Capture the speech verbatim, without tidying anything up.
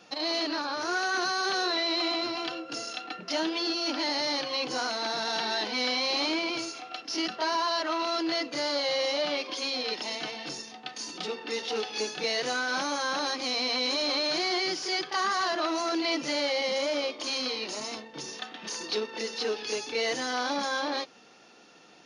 जमी है निगाहें सितारों ने देखी है झुक झुक के राहें सितारों ने देखी है झुक झुक के राहें।